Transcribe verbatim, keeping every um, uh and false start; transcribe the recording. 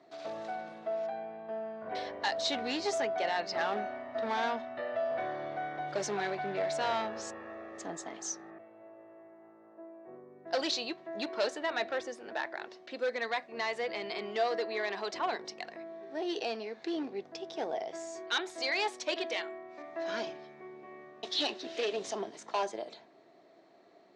Uh, should we just, like, get out of town tomorrow? Go somewhere we can be ourselves? Sounds nice. Alicia, you, you posted that? My purse is in the background. People are going to recognize it and, and know that we are in a hotel room together. Layton, you're being ridiculous. I'm serious. Take it down. Fine. I can't keep dating someone this closeted.